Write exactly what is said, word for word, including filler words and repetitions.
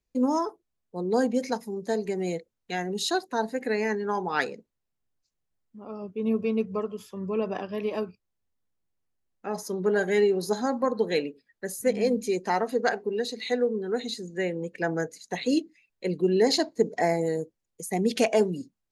نوع والله بيطلع في منتهى الجمال، يعني مش شرط على فكرة يعني نوع معين. اه، بيني وبينك برضو السنبلة بقى غالي قوي. اه السنبلة غالي والزهر برضو غالي، بس مم. انتي تعرفي بقى الجلاش الحلو من الوحش ازاي؟ انك لما تفتحيه الجلاشة بتبقى سميكة قوي.